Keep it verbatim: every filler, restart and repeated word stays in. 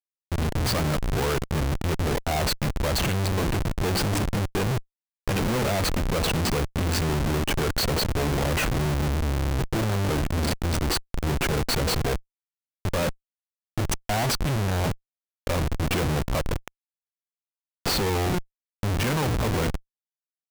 sign up for it, and it will ask you questions about different places that you've been, and it will ask you questions like, is there a wheelchair accessible washroom? Or is this wheelchair accessible? But it's asking that of the general public. So, the general public